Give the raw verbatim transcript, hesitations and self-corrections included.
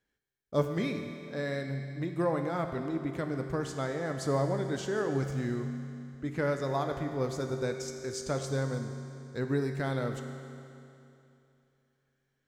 of me and me growing up and me becoming the person I am. So I wanted to share it with you because a lot of people have said that that's, it's touched them, and it really kind of